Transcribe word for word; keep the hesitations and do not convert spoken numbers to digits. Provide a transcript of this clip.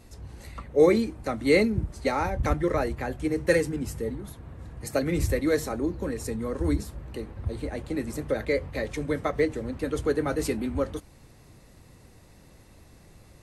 Hoy también ya Cambio Radical tiene tres ministerios. Está el Ministerio de Salud con el señor Ruiz, que hay, hay quienes dicen todavía que, que ha hecho un buen papel. Yo no entiendo después de más de cien mil muertos.